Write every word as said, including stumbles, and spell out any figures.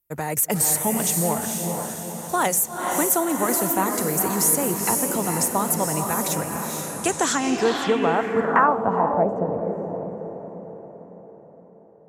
bags, and so much more. Plus, Quince only works with factories that use safe, ethical, and responsible manufacturing. Get the high-end goods you'll love without the high price tag.